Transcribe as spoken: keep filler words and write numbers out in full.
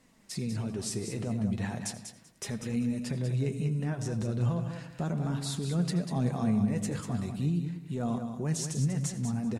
سی حادثه ادامه می‌دهد. طبق این اطلاعیه این نقض داده‌ها بر محصولات آی آی نت خانگی یا وست نت مانند